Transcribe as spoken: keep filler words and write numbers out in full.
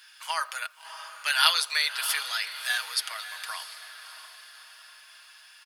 hard, but but I was made to feel like that was part of my problem.